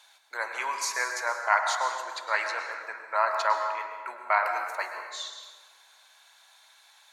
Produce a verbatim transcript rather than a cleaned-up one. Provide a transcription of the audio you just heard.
Granule cells have axons which rise up and then branch out in two parallel fibers.